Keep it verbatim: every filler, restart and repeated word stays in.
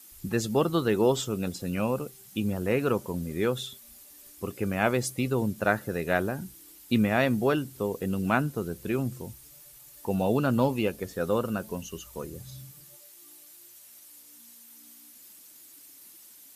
Desbordo de gozo en el Señor y me alegro con mi Dios, porque me ha vestido un traje de gala y me ha envuelto en un manto de triunfo, como a una novia que se adorna con sus joyas.